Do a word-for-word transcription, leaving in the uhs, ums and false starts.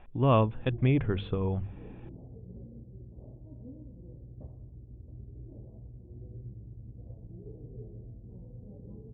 Love had made her so.